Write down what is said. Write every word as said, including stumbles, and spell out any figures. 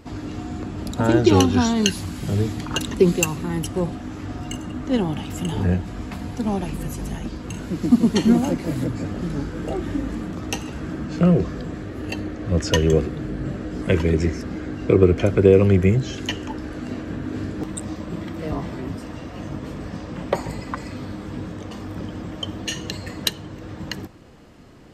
I think they're all Heinz. I think they're all Heinz, but they're all right for now. Yeah. They're all right for today. So, I'll tell you what, I've made it. A little bit of pepper there on my beans. They are Heinz.